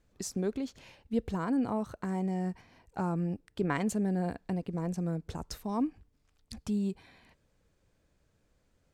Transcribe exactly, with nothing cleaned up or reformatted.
ist möglich. Wir planen auch eine, ähm, gemeinsame, eine, eine gemeinsame Plattform, die